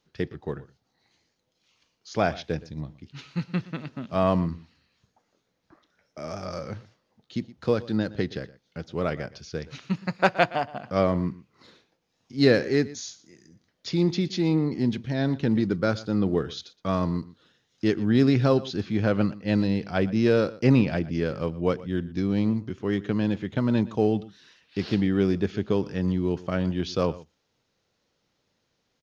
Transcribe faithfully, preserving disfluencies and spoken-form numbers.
tape recorder slash dancing monkey. um, uh, keep collecting that paycheck. That's what I got to say. um, yeah, it's team teaching in Japan can be the best and the worst. Um, it really helps if you have an, any idea, any idea of what you're doing before you come in. If you're coming in cold, it can be really difficult, and you will find yourself